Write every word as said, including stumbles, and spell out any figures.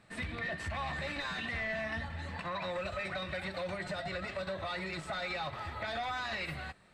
Okay na, Len. Oo, wala pa yung down budget over sa atin. Labi pa daw kayo isayaw. Caroline!